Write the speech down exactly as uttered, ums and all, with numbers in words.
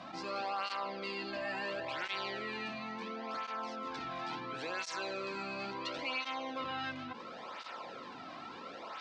There's a